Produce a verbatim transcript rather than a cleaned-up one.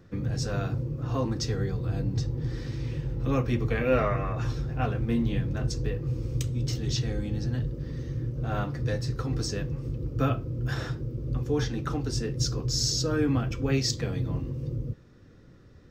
as a hull material, and a lot of people go, oh, aluminium, that's a bit utilitarian, isn't it, um, compared to composite. But unfortunately composite's got so much waste going on.